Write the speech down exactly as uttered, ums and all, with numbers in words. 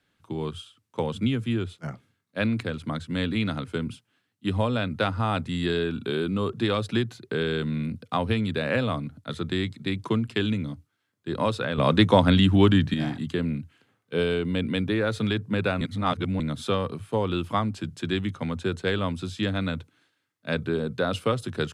kurs, kurs niogfirs. Ja. Anden kaldes maksimal enoghalvfems. I Holland, der har de øh, noget, det er også lidt øh, afhængigt af alderen. Altså, det er, ikke, det er ikke kun kældninger. Det er også alder, og det går han lige hurtigt i, ja. igennem. Øh, men, men det er sådan lidt med, der er sådan så for at lede frem til, til det, vi kommer til at tale om, så siger han, at, at øh, deres første